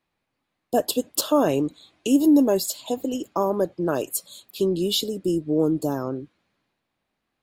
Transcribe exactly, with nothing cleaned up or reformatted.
But with time, even the most heavily armored knight can usually be worn down.